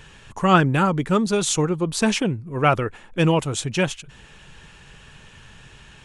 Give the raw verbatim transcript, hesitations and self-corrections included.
Crime now becomes a sort of obsession, or rather, an autosuggestion.